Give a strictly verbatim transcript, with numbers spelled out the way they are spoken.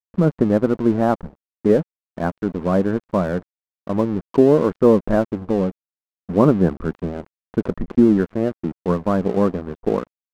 must inevitably happen if, after the rider has fired, among the score or so of passing bullets, one of them, perchance, took a peculiar fancy for a vital organ of his horse.